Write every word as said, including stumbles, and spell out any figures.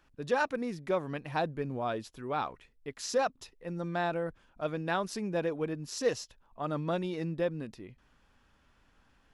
The Japanese government had been wise throughout, except in the matter of announcing that it would insist on a money indemnity.